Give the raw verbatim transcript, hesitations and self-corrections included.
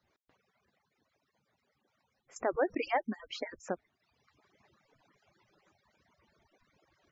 С тобой приятно общаться.